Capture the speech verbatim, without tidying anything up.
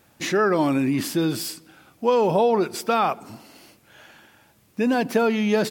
shirt on, and he says, "Whoa, hold it, stop. Didn't I tell you yesterday